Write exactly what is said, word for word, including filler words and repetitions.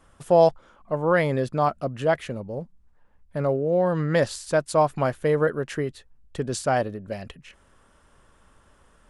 The fall of rain is not objectionable, and a warm mist sets off my favorite retreat to decided advantage.